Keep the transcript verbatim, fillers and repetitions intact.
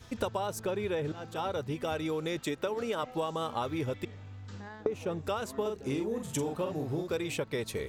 તપાસ કરી રહેલા ચાર અધિકારીઓને ચેતવણી આપવામાં આવી હતી કે શંકાસ્પદ એવું જ જોખમ ઊભું કરી શકે છે.